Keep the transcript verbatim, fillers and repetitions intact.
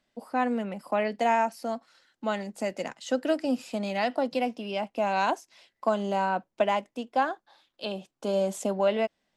dibujarme mejora el trazo, bueno, etcétera. Yo creo que en general cualquier actividad que hagas con la práctica, este, se vuelve